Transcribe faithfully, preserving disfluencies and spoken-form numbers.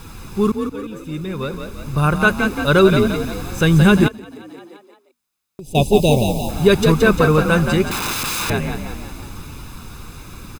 पूर्वेकडील सीमेवर भारतातील अरवली, सह्याद्री, सापुतारा या छोट्या पर्वतांचे